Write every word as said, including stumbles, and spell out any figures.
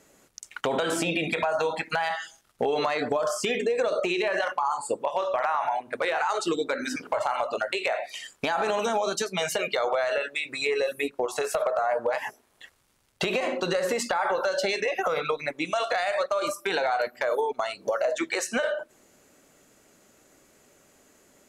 Total seat इनके पास देखो कितना है, ओ माय गॉड सीट देख रहे हो तेरह हजार पांच सौ, बहुत बड़ा अमाउंट है भाई, आराम से लोगों को एडमिशन परेशान मत होना, ठीक है। यहाँ पे इन्होंने बहुत अच्छे से मेंशन किया हुआ है, एलएलबी बीएलएलबी कोर्सेज सब बताया हुआ है, ठीक है। तो जैसे ही स्टार्ट होता है, अच्छा ये देख रहे हो इन लोग ने विमल का ऐड बताओ इस पे लगा रखा है, ओ माय गॉड एजुकेशनल